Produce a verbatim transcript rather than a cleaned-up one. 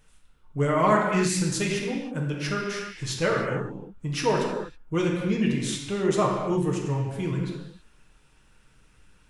Where art is sensational and the church hysterical, in short, where the community stirs up overstrong feelings,